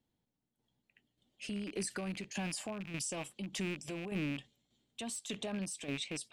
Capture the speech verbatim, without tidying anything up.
He is going to transform himself into the wind, just to demonstrate his